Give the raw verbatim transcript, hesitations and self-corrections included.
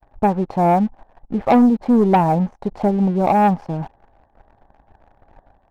Very term. You've only two lines to tell me your answer.